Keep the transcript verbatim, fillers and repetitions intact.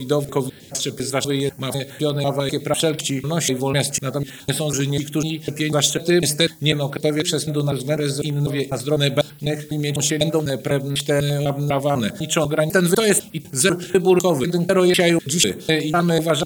covidowy jest prawa wszelkie wolności i wolności. Natomiast są, że niektórzy zwłaszcza tym niestety nie no katowie przez do względu innych na zdrowie będnych mieć się będą pewność te prawane. Niczego granic ten to jest wybór covidowy. Dzisiaj i mamy uważamy